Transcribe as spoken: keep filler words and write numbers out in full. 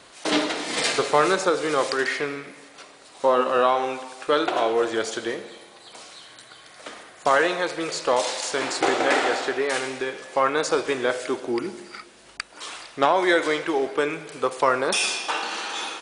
The furnace has been in operation for around twelve hours yesterday. Firing has been stopped since midnight yesterday and the furnace has been left to cool. Now we are going to open the furnace